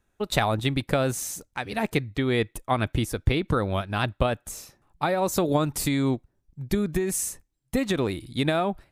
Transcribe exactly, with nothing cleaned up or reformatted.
A little challenging because, I mean, I could do it on a piece of paper and whatnot, but I also want to do this digitally, you know?